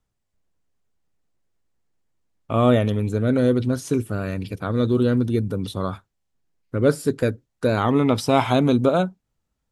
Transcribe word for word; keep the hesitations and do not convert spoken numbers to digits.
اه يعني من زمان وهي بتمثل، فيعني كانت عامله دور جامد جدا بصراحه. فبس كانت عامله نفسها حامل بقى،